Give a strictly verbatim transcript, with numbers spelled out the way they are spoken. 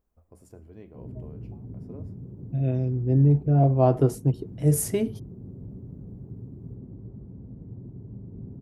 Was ist denn Vinegar auf Deutsch? Weißt du das? Äh, Vinegar, war das nicht Essig?